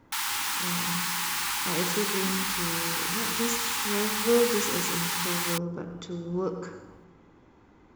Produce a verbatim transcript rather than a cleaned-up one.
Yeah. I also dream to not just travel just as in travel but to work